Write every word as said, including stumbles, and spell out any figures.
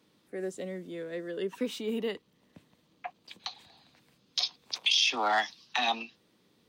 for this interview. I really appreciate it. Sure. Um,